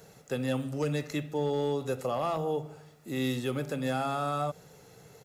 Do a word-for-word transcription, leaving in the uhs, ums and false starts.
tenía un buen equipo de trabajo y yo me tenía